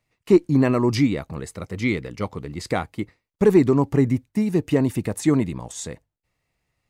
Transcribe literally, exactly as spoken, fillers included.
che, in analogia con le strategie del gioco degli scacchi, prevedono predittive pianificazioni di mosse.